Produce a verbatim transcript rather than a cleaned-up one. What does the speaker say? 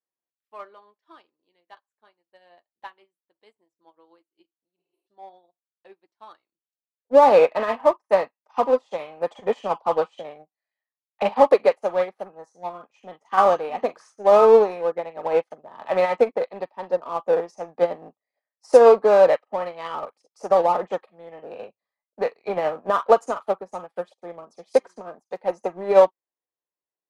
for a long time. You know, that's kind of the that is the business model. It's it, you know, small over time. Right. And I hope that publishing, the traditional publishing, I hope it gets away from this launch mentality. I think slowly we're getting away from that. I mean, I think that independent authors have been so good at pointing out to the larger community that, you know, not let's not focus on the first three months or six months because the real